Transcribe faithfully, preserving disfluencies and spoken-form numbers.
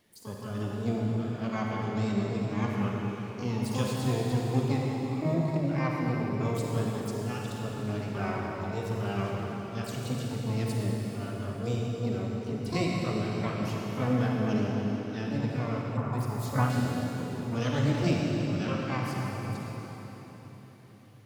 That uh, you have African made in Africa, and it's just to, to look at who can Africa the most, but it's not just recognizing about, it is about that strategic advancement uh, that we, you know, can take from that partnership, from that money, and in the kind of purpose of structure, whatever you think, whatever possible.